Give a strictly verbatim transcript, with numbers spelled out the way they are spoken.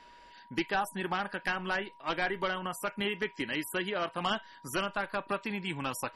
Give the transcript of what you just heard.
विकास निर्माणका कामलाई अगाडि बढ़ाउन सक्ने व्यक्ति नै सही अर्थमा जनताका प्रतिनिधि हुन सक्छ।